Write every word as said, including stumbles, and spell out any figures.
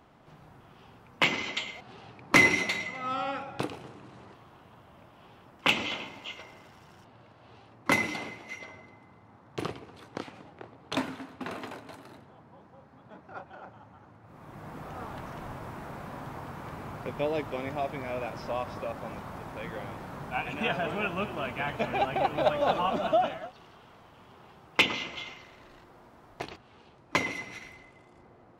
It felt like bunny hopping out of that soft stuff on the, the playground. That, yeah, that's what it looked like actually. Like it was like popped up there.